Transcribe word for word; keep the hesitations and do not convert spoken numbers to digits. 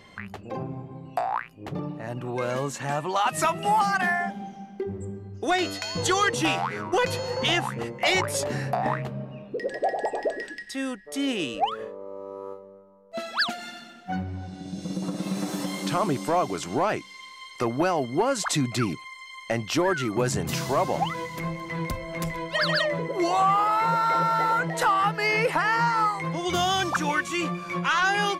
And wells have lots of water! Wait, Georgie! What if it's too deep? Tommy Frog was right. The well was too deep, and Georgie was in trouble. Whoa! Tommy, help! Hold on, Georgie. I'll